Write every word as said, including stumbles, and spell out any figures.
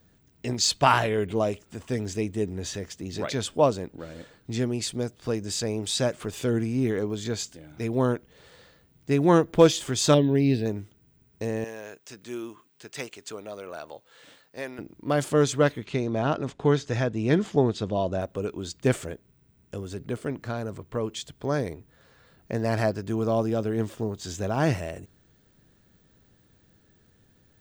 inspired like the things they did in the sixties. It right. just wasn't. Right. Jimmy Smith played the same set for thirty years. It was just yeah. they weren't they weren't pushed for some reason uh, to do to take it to another level. And my first record came out, and of course they had the influence of all that, but it was different. It was a different kind of approach to playing, and that had to do with all the other influences that I had.